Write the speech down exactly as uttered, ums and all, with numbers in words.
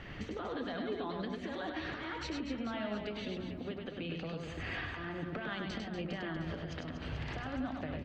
Well, there's only one. There's still a, I actually did my audition with the Beatles, and Brian turned me down for the stuff. So I was not very